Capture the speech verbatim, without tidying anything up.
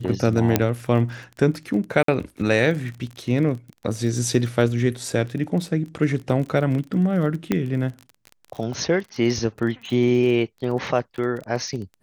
executar da melhor Exato. forma. Tanto que um cara leve, pequeno, às vezes, se ele faz do jeito certo, ele consegue projetar um cara muito maior do que ele, né? Com certeza, porque tem o fator, assim,